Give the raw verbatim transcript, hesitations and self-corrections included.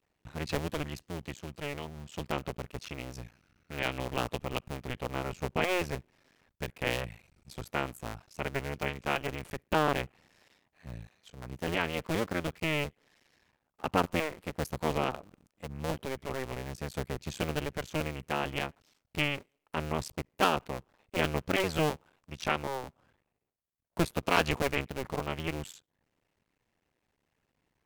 ha ricevuto degli sputi sul treno soltanto perché è cinese. Le hanno urlato per l'appunto di tornare al suo paese, perché in sostanza sarebbe venuta in Italia ad infettare eh, insomma, gli italiani. Ecco, io credo che, a parte che questa cosa è molto deplorevole, nel senso che ci sono delle persone in Italia che hanno aspettato e hanno preso, diciamo, questo tragico evento del coronavirus